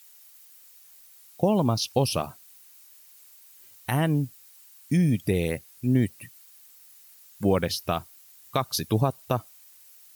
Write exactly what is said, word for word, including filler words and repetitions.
Kolmas osa. N Y T nyt vuodesta kaksituhatta